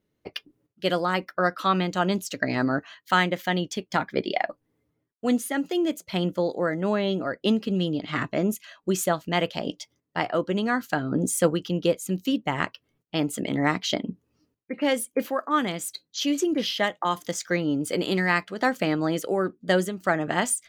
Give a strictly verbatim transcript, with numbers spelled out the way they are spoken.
get a like or a comment on Instagram, or find a funny TikTok video. When something that's painful or annoying or inconvenient happens, we self-medicate by opening our phones so we can get some feedback and some interaction. Because if we're honest, choosing to shut off the screens and interact with our families or those in front of us